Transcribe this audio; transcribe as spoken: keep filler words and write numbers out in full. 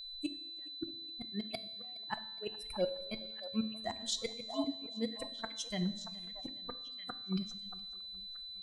Waistcoat and mustache, Mister Preston.